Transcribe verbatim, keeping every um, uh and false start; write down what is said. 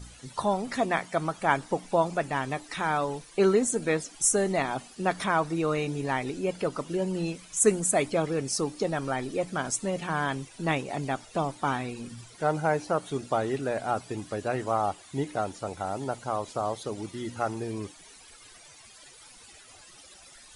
ของคณะกรรมการปกป้องบรรดานักข่าว Elizabeth Sernath นักข่าว วี โอ เอ มีรายละเอียดเกี่ยวกับเรื่องนี้ซึ่งใส่เจริญสุขจะนำรายละเอียดมาเสนอทานในอันดับต่อไปการหายทราบสูญไปและอาจเป็นไปได้ว่ามีการสังหารนักข่าวสาวซาอุดีท่านหนึ่ง